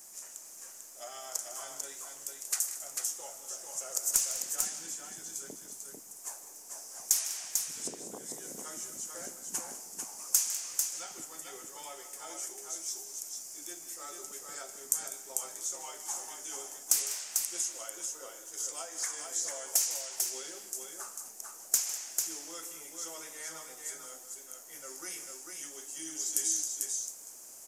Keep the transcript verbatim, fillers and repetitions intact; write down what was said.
uh, and the and the and the stop. The stop. So, so again, this is just the just the this is the Kosher track. And that was when you were driving coastals. You didn't throw the whip out. You made it like this way. You do it. You do it this way. This way. Just lays there side side the wheel. Wheel. You're working exotic animals in a in a ring. You would use this this.